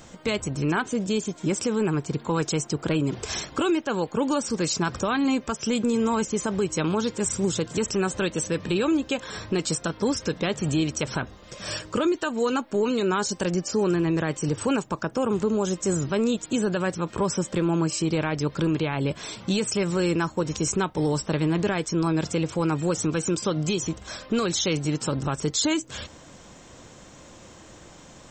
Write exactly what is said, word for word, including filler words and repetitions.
пять и двенадцать десять, если вы на материковой части Украины. Кроме того, круглосуточно актуальные последние новости и события можете слушать, если настроите свои приемники на частоту сто пять и девять эф эм. Кроме того, напомню наши традиционные номера телефонов, по которым вы можете звонить и задавать вопросы в прямом эфире радио Крым Реалии. Если вы находитесь на полуострове, набирайте номер телефона восемь восемьсот десять ноль шесть девятьсот двадцать шесть.